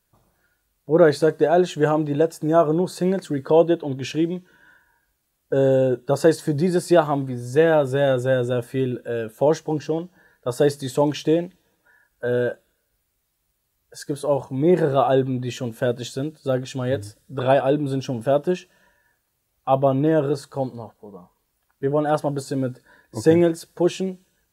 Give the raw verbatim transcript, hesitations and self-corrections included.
Bruder, ich sag dir ehrlich, wir haben die letzten Jahre nur Singles recorded und geschrieben. Äh, das heißt, für dieses Jahr haben wir sehr, sehr, sehr, sehr viel äh, Vorsprung schon. Das heißt, die Songs stehen. Äh, es gibt auch mehrere Alben, die schon fertig sind, sage ich mal jetzt. Mhm. Drei Alben sind schon fertig. Aber Näheres kommt noch, Bruder. Wir wollen erstmal ein bisschen mit Singles okay. pushen.